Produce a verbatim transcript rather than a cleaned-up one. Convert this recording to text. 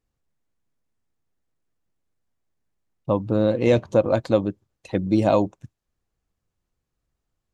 طب آه، ايه اكتر اكلة بتحبيها او